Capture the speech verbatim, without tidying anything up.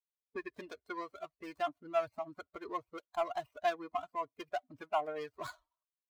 with the conductor of, of the Dance of the Marathon, but, but it was for L S O. We might as well give that one to Valerie as well.